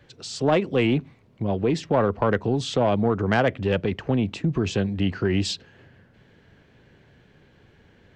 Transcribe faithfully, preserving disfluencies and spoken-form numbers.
slightly, while wastewater particles saw a more dramatic dip, a twenty-two percent decrease.